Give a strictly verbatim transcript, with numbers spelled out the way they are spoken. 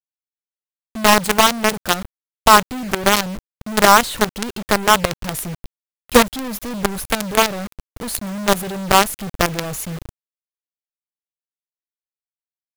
ਨੌਜਵਾਨ ਲੜਕਾ ਪਾਰਟੀ ਦੌਰਾਨ ਨਿਰਾਸ਼ ਹੋ ਕੇ ਇਕੱਲਾ ਬੈਠਾ ਸੀ ਕਿਉਂਕਿ ਉਸਦੇ ਦੋਸਤਾਂ ਦੁਆਰਾ ਉਸਨੂੰ ਨਜ਼ਰਅੰਦਾਜ਼ ਕੀਤਾ ਗਿਆ ਸੀ।